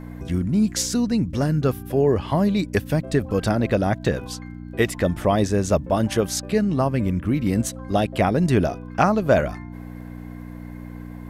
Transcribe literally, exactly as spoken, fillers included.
unique soothing blend of four highly effective botanical actives. It comprises a bunch of skin-loving ingredients like calendula, aloe vera,